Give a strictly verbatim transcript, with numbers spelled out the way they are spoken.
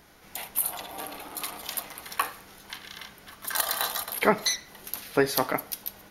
Go, play soccer.